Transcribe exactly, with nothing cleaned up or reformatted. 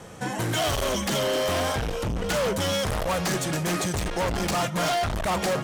One day to the make you keep on me bad man. Can't